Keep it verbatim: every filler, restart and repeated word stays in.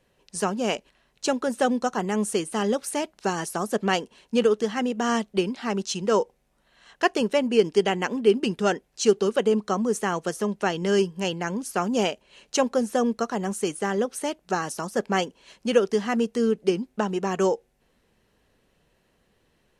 Gió nhẹ. Trong cơn dông có khả năng xảy ra lốc sét và gió giật mạnh, nhiệt độ từ hai mươi ba đến hai mươi chín độ. Các tỉnh ven biển từ Đà Nẵng đến Bình Thuận, chiều tối và đêm có mưa rào và dông vài nơi, ngày nắng, gió nhẹ. Trong cơn dông có khả năng xảy ra lốc sét và gió giật mạnh, nhiệt độ từ hai mươi tư đến ba mươi ba độ.